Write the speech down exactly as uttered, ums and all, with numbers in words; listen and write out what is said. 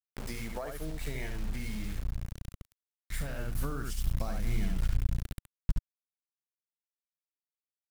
the rifle can be traversed by hand.